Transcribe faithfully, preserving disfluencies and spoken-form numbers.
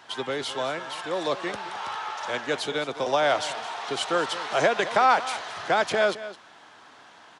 The baseline, still looking, and gets it in at the last to Sturtz. Ahead to Koch. Koch has